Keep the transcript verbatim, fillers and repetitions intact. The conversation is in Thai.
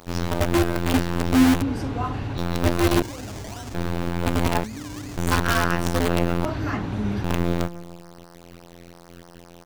รู้สึกว่าสะอาดสวยแล้วก็หาดดีค่ะ